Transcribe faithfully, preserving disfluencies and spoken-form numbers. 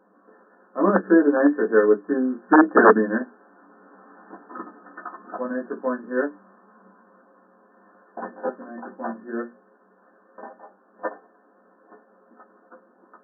I'm going to create an anchor here with two three carabiners. One anchor point here. Second anchor point here.